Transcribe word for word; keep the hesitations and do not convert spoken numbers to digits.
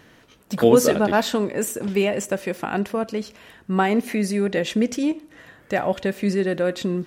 Die große Großartig. Überraschung ist, wer ist dafür verantwortlich? Mein Physio, der Schmitti, der auch der Physio der deutschen